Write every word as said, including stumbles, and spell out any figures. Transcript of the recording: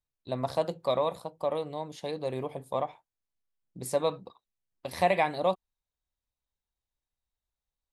لما خد القرار خد قرار ان هو مش هيقدر يروح الفرح بسبب خارج عن ارادته.